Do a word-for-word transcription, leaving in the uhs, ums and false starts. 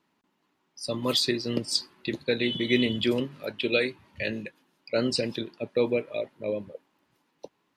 Summer seasons typically begin in June or July and runs until October or November.